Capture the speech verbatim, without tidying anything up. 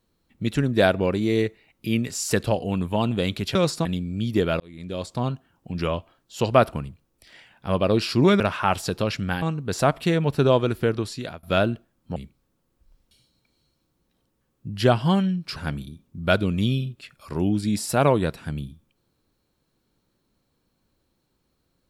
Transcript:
میتونیم درباره این سه تا عنوان و اینکه چه داستانی میده برای این داستان اونجا صحبت کنیم. اما برای شروع برای هر سه تاش معنی به سبک متداول فردوسی اول میم. جهان چو همی بد و نیک روزی سر آید همی.